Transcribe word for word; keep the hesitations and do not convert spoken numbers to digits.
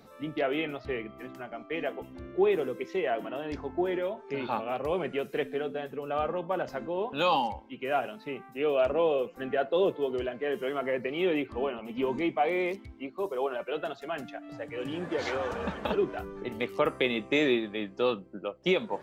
limpia bien, no sé, tenés una campera, cuero, lo que sea. Maradona dijo cuero, que dijo, agarró, metió tres pelotas dentro de un lavarropa, la sacó no. y quedaron, sí. Diego agarró frente a todos, tuvo que blanquear el problema que había tenido y dijo, bueno, me equivoqué y pagué, dijo, pero bueno, la pelota no se mancha. O sea, quedó limpia, quedó impoluta. El mejor P N T de, de todos los tiempos.